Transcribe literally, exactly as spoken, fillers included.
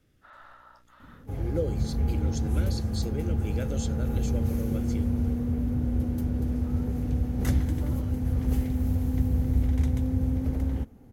Lois y los demás se ven obligados a darle su aprobación.